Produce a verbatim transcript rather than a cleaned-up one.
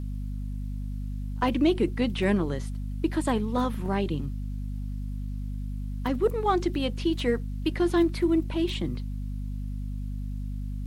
I'd make a good journalist because I love writing. I wouldn't want to be a teacher because I'm too impatient.